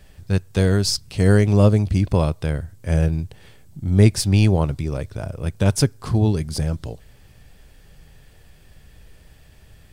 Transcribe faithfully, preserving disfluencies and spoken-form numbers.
that there's caring, loving people out there, and makes me want to be like that. Like, that's a cool example.